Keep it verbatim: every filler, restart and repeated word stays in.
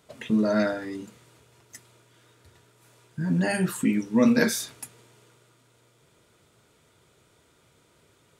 apply. And now if we run this,